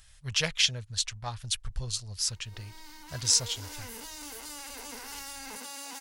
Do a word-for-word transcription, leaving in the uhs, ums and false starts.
rejection of Mister Boffin's proposal of such a date and to such an effect.